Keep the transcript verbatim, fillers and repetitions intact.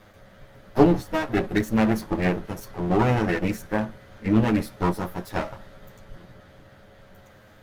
Consta de tres naves cubiertas con bóveda de arista y una vistosa fachada.